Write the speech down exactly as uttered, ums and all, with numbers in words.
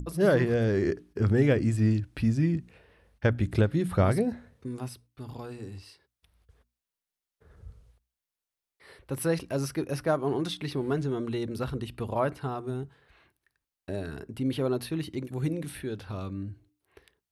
Ja, ja, mega easy peasy. Happy clappy. Frage? Was, was bereue ich? Tatsächlich, also es, gibt, es gab unterschiedliche Momente in meinem Leben, Sachen, die ich bereut habe, äh, die mich aber natürlich irgendwo hingeführt haben.